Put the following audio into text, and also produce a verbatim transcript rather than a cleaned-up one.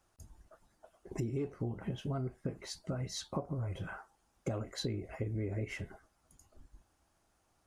The airport has one fixed base operator, Galaxy Aviation.